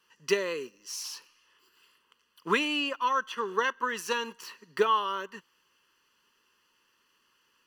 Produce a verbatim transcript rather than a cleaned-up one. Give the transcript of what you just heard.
days. We are to represent God